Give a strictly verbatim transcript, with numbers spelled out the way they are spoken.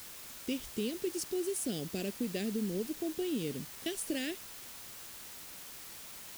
ter tempo e disposição para cuidar do novo companheiro. Castrar